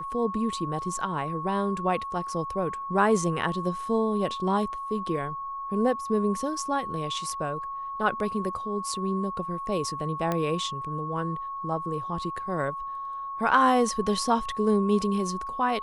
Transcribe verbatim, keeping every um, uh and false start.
full beauty met his eye, her round, white, flexile throat rising out of the full yet lithe figure, her lips moving so slightly as she spoke, not breaking the cold, serene look of her face with any variation from the one lovely, haughty curve, her eyes with their soft gloom meeting his with quiet